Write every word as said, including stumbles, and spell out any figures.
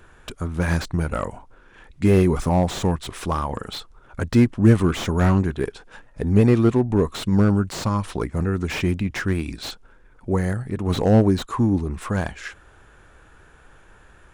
a vast meadow, gay with all sorts of flowers. A deep river surrounded it, and many little brooks murmured softly under the shady trees, where it was always cool and fresh.